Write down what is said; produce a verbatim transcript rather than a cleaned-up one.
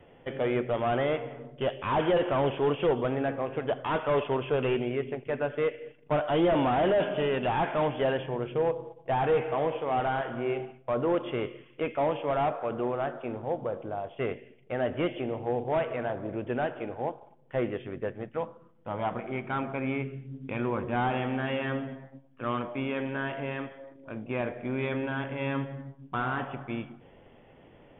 कहिए प्रमाणे कि आ जયારે काउ छोड़शो बंनेना काउ छोड़ आ काउ छोड़शो रहीने ए संख्या थशे पण अहींया माइनस छे એટલે आ काउंस जયારે छोड़शो त्यारे काउंसवाळा जे पदो छे ए काउंसवाळा पदोना चिन्हो बदलाशे एना जे चिन्हो होय एना विरुद्धना चिन्हो थई जशे विद्यार्थी मित्रों। तो हवे आपणे ए काम करीए पहेलुं अठार एम ना एम त्रण पी एम ना एम अगियार क्यू एम ना एम पांच पी